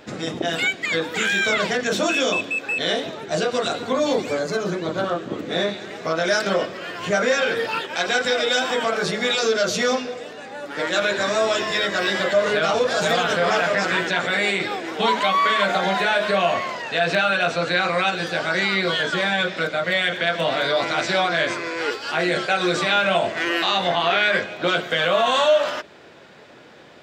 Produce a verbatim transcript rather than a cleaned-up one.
El Titi y toda la gente suyo, ¿eh? Allá por la cruz, por allá nos encontraron, ¿eh? Con Leandro. Javier, andate adelante para recibir la duración que ya ha recabado. Ahí tiene Carlito Torres. Se va, se va, se va la gente de Chajarí. Muy campero esta muchachos. De allá de la Sociedad Rural de Chajarí, donde siempre también vemos demostraciones. Ahí está Luciano. Vamos a ver. Lo esperó.